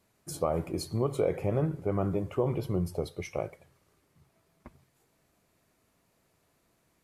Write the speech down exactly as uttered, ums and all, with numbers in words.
Der Mühlzweig ist nur zu erkennen, wenn man den Turm des Münsters besteigt.